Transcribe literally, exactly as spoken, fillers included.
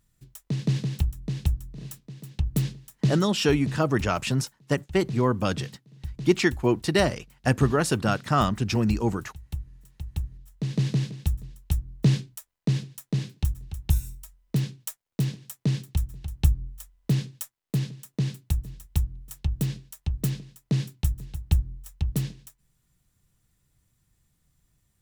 And they'll show you coverage options that fit your budget. Get your quote today at Progressive dot com to join the over twenty.